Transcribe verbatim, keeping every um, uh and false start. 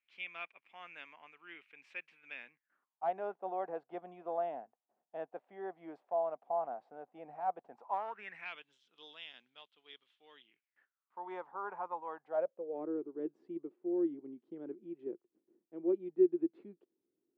came up upon them on the roof and said to the men, I know that the Lord has given you the land, and that the fear of you has fallen upon us, and that the inhabitants, all the inhabitants of the land, melt away before you. For we have heard how the Lord dried up the water of the Red Sea before you when you came out of Egypt, and what you did to the two